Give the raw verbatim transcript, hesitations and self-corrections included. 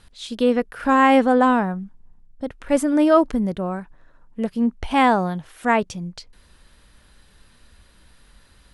She gave a cry of alarm, but presently opened the door, looking pale and frightened.